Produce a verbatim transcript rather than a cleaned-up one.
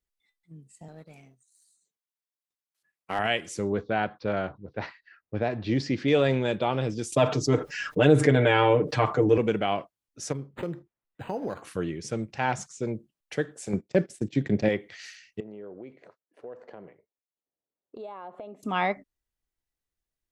And so it is. All right. So with that, uh, with that, with that juicy feeling that Donna has just left us with, Lena's going to now talk a little bit about some, some homework for you, some tasks and tricks and tips that you can take in your week forthcoming. Yeah. Thanks, Mark.